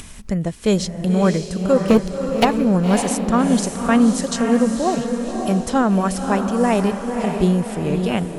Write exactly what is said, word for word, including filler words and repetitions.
opened the fish in order to cook it. Everyone was astonished at finding such a little boy, and Tom was quite delighted at being free again.